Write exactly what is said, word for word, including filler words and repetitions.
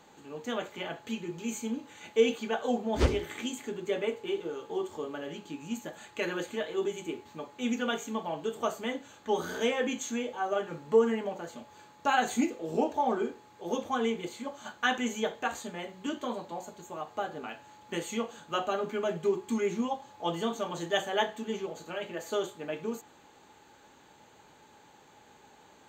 de long terme va créer un pic de glycémie et qui va augmenter les risques de diabète et euh, autres maladies qui existent, cardiovasculaires et obésité. Donc évite au maximum pendant deux trois semaines pour réhabituer à avoir une bonne alimentation. Par la suite, reprends-le, reprends-les bien sûr, un plaisir par semaine, de temps en temps, ça ne te fera pas de mal. Bien sûr, va pas non plus au McDo tous les jours en disant que tu vas manger de la salade tous les jours. On sait très bien que la sauce des McDo,